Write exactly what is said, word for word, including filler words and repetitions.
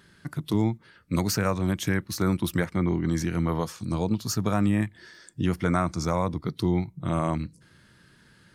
Като много се радваме, че последното успяхме да организираме в Народното събрание и в пленарната зала, докато а,